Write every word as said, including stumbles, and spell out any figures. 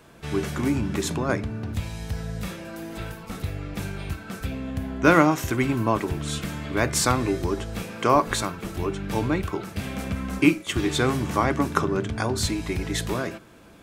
with green display. There are three models, red sandalwood, dark sandalwood or maple, each with its own vibrant coloured L C D display.